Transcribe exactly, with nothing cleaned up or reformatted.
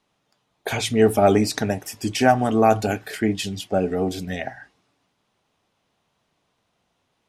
Kashmir Valley is connected to Jammu and Ladakh regions by road and air.